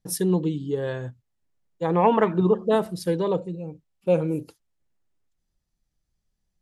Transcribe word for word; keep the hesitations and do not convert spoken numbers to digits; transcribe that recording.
تحس انه بي يعني عمرك بيروح ده في الصيدله كده، فاهم انت؟